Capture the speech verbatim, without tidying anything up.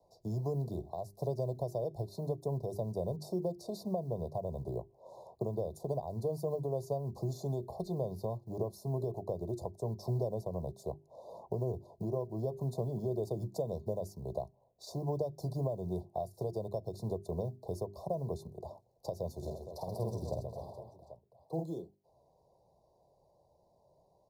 이 분기 아스트라제네카사의 백신 접종 대상자는 칠백칠십만 명에 달하는데요. 그런데 최근 안전성을 둘러싼 불신이 커지면서 유럽 스무 개 국가들이 접종 중단을 선언했죠. 오늘 유럽의약품청이 이에 대해서 입장을 내놨습니다. 실보다 득이 많으니 아스트라제네카 백신 접종을 계속하라는 것입니다. 자세한 소식 장성주 기자입니다. 독일